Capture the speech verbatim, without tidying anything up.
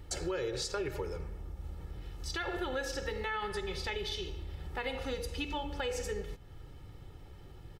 way to study for them. Start with a list of the nouns in your study sheet. That includes people, places, and